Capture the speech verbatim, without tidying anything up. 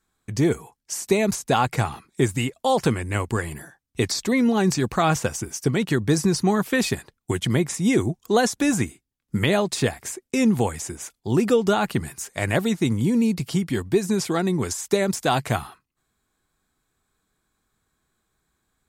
do. Stamps dot com is the ultimate no-brainer. It streamlines your processes to make your business more efficient, which makes you less busy. Mail checks, invoices, legal documents, and everything you need to keep your business running with Stamps dot com.